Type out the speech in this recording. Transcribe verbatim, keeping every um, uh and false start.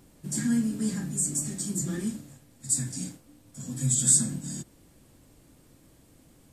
You're telling me we have B six thirteen's money? It's empty. The whole thing's just some